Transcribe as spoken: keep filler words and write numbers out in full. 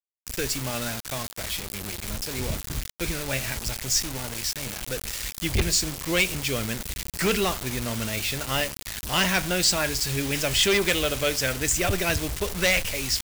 thirty mile an hour car crash every week. And I'll tell you what, looking at the way it happens, I can see why they say that. But you've given us some great enjoyment. Good luck with your nomination. I I have no side as to who wins. I'm sure you'll get a lot of votes out of this. The other guys will put their case